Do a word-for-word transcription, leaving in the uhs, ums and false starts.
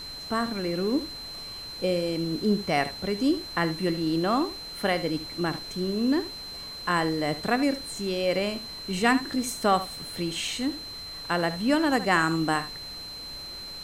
Parlerou, eh, interpreti al violino Frédéric Martin, al traversiere Jean-Christophe Frisch, alla viola da gamba